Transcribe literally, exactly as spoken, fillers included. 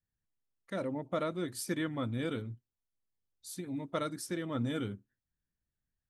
Cara, uma parada que seria maneira. Sim, uma parada que seria maneira.